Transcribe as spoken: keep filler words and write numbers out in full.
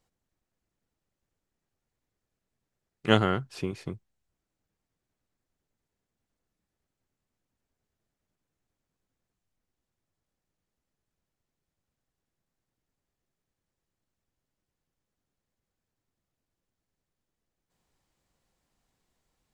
Aham, sim, sim.